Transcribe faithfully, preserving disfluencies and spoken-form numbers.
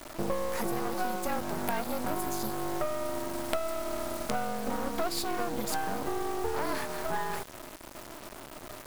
風をひいちゃうと大変ですし。もうどうしようんですか。ああ